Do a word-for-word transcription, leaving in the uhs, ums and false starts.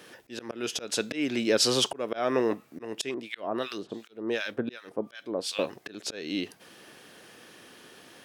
ligesom har lyst til at tage del i. Altså så skulle der være nogle, nogle ting, de gjorde anderledes, som gør det mere appellerende for battlers at deltage i.